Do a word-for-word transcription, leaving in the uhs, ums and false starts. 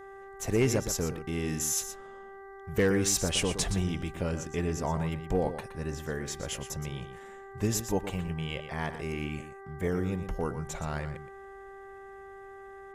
Today's episode is very special to me because it is on a book that is very special to me. This book came to me at a very important time